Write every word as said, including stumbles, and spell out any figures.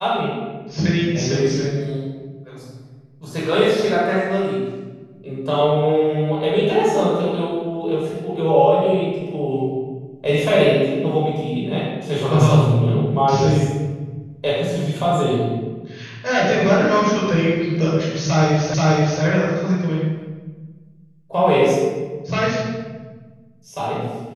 Sim, É meio sim, sim. que você ganha se chegar até aquilo ali. Então, é bem interessante. Eu, eu, eu fico, eu olho e, tipo, é diferente, não vou mentir, né? Você jogar Aham. sozinho, Sim. mas é possível de fazer. É, tem vários jogos que eu tenho que dá, tipo, Scythe, Scythe, Scythe, dá pra fazer também. Qual é esse? Scythe, Scythe?